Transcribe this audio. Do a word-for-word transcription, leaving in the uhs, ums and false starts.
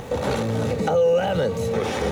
eleventh.